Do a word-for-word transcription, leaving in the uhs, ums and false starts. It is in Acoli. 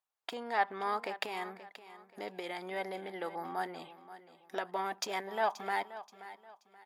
ki ngat mo keken me bedo anywali me lobo moni labongo tyen lok mac